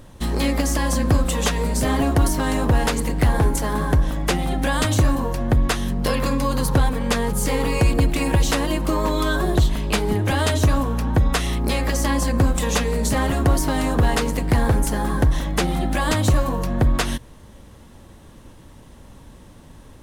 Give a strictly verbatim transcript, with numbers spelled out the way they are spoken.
Не касайся губ чужих, за любовь свою борись до конца. Я не прощу, только буду вспоминать. Серые дни превращали в гуашь. Я не прощу, не касайся губ чужих, за любовь свою борись до конца. Я не прощу.